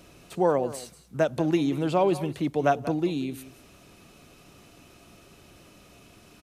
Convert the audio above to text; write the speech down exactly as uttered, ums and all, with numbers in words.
worlds that believe, and there's always been people that believe